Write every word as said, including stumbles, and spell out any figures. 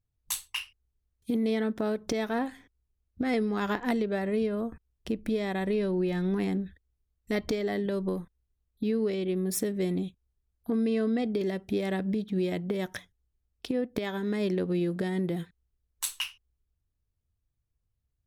I nino pa oteka ma i mwaka alip aryo ki pyeraryo wiye angwen, latelo lobo Yoweri Museveni omiyo medal pyerabic wiye adek ki oteka ma i lobo Uganda.